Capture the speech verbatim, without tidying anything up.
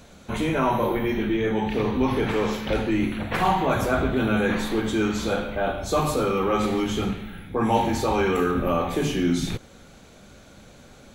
genome, but we need to be able to look at the, at the complex epigenetics, which is at, at subcellular resolution for multicellular uh, tissues.